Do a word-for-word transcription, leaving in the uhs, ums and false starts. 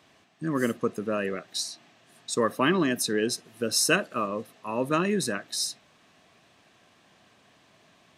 and we're going to put the value x. So our final answer is the set of all values x